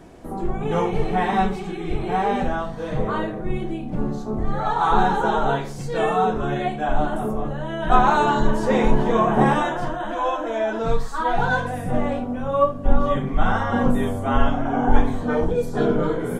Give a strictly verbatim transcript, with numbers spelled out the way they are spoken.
No hands to be had out there. I really gosh no. Your eyes are like starlight now. I'll take your hand, your hair looks swell. I won't say no, no. Do you mind if I'm moving closer?